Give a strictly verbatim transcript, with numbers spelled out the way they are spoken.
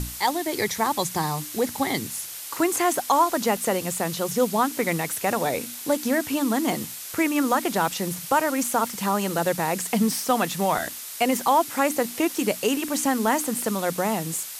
Elevate your travel style with Quince. Quince has all the jet-setting essentials you'll want for your next getaway, like European linen, premium luggage options, buttery soft Italian leather bags, and so much more. And is all priced at fifty to eighty percent less than similar brands.